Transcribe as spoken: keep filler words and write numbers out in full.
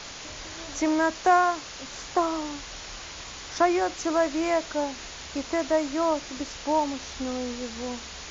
Темнота устала, шает человека, и т дает беспомощного его.